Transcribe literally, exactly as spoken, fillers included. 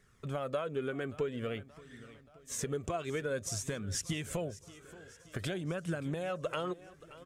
Notre vendeur ne l'a même pas livré. C'est même pas arrivé dans notre système, ce qui est faux. Fait que là, ils mettent la merde entre